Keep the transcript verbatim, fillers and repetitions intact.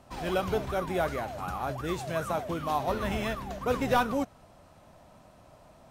निलंबित कर दिया गया था। आज देश में ऐसा कोई माहौल नहीं है, बल्कि जानबूझ